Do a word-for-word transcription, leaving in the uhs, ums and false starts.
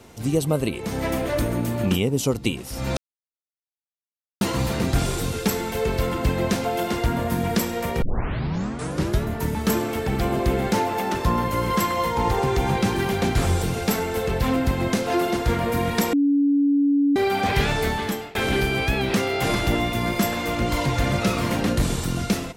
Días Madrid. Nieves Ortiz.